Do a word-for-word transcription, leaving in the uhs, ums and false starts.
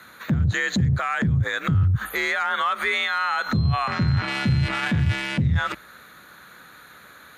É o D J Caio Renan e a novinha adora.